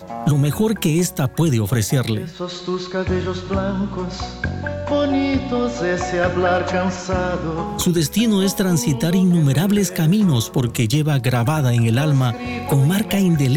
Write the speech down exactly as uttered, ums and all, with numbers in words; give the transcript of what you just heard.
lo mejor que ésta puede ofrecerle. Esos tus cabellos blancos, bonitos, ese hablar cansado. Su destino es transitar innumerables caminos porque lleva grabada en el alma, con marca indeleble,